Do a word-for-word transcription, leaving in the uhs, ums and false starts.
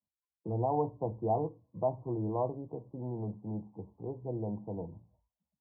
La nau espacial va assolir l'òrbita cinc minuts i mig després del llançament.